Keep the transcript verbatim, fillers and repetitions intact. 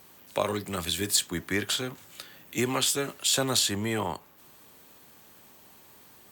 παρόλη την αμφισβήτηση που υπήρξε, είμαστε σε ένα σημείο